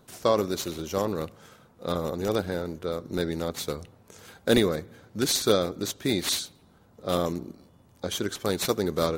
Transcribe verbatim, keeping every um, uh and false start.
thought of this as a genre. Uh, on the other hand, uh, maybe not so. Anyway, this uh, this piece, um, I should explain something about